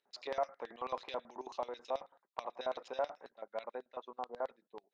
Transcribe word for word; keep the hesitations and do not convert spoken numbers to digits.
Askea, teknologia burujabetza, parte-hartzea eta gardentasuna behar ditugu.